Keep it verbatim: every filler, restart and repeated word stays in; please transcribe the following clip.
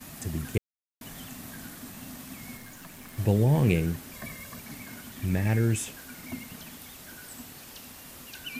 to begin. Belonging matters